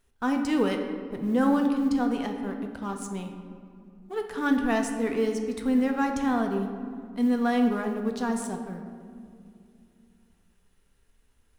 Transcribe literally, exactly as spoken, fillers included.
I do it, but no one can tell the effort it costs me. What a contrast there is between their vitality and the languor under which I suffer.